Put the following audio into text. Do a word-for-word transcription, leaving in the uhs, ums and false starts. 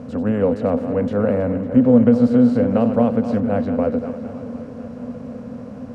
It's a real tough winter, and people and businesses and nonprofits impacted by the